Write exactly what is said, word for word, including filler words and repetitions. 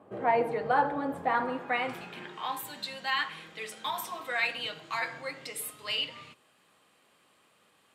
Surprise your loved ones, family, friends. You can also do that. There's also a variety of artwork displayed.